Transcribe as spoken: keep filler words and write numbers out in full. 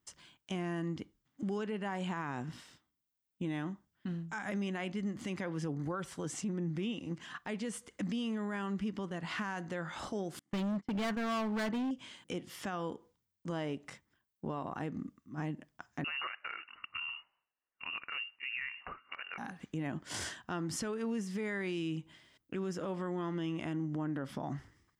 And what did I have? You know, mm. I mean, I didn't think I was a worthless human being. I just, being around people that had their whole thing together already, it felt like, well, I, I, I you know, um, so it was very, it was overwhelming and wonderful.